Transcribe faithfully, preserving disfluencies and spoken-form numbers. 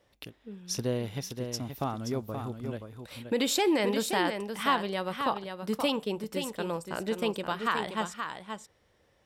Mm. Så det är häftigt, det är som häftigt fan att jobba, fan ihop, med jobba ihop med det. Men du känner ändå, du känner ändå så att här vill jag vara kvar. Du tänker inte att du ska någonstans. Du tänker bara här. här, här.